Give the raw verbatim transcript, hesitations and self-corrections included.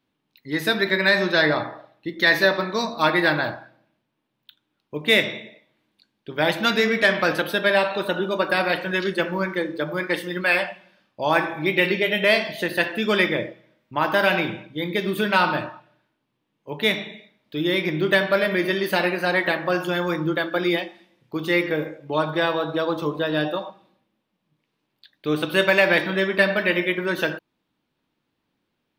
ये सब रिकॉग्नाइज हो जाएगा कि कैसे अपन को आगे जाना है। ओके, तो वैष्णो देवी टेम्पल सबसे पहले आपको सभी को पता है, वैष्णो देवी जम्मू एंड जम्मू एंड कश्मीर में है और ये डेडिकेटेड है शक्ति को लेकर, माता रानी, ये इनके दूसरे नाम है। ओके, तो ये एक हिंदू टेम्पल है, मेजरली सारे के सारे टेम्पल्स जो हैं वो हिंदू टेम्पल ही है, कुछ एक बौद्ध गया बौद्ध गया को छोड़ दिया जाए तो तो सबसे पहले Vaishno Devi temple dedicated to शक्ति।